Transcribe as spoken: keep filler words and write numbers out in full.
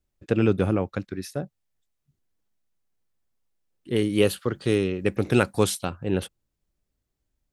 meterle los dedos a la boca al turista. Eh, y es porque de pronto en la costa, en la